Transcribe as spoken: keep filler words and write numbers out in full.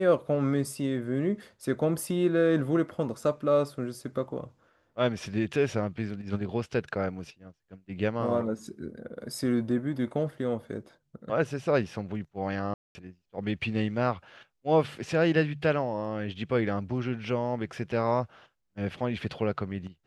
quand Messi est venu, c'est comme s'il euh, il voulait prendre sa place ou je sais pas quoi. Ouais, mais c'est des, tu sais, c'est un peu, ils ont, ils ont des grosses têtes quand même aussi, hein. C'est comme des gamins, hein. Voilà, c'est euh, c'est le début du conflit en fait. Ouais, c'est ça, ils s'embrouillent pour rien. C'est des histoires. Mais puis Neymar, moi, f- c'est vrai, il a du talent, hein, et je dis pas, il a un beau jeu de jambes, et cetera. Mais franchement, il fait trop la comédie.